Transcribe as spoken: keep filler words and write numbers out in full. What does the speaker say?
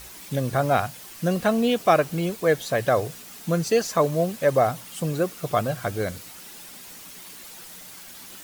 नोंथाङा नोंथांनि पार्कनि वेबसाइटआव मोनसे सावमुं एबा सुंजोब होफानो हागोन।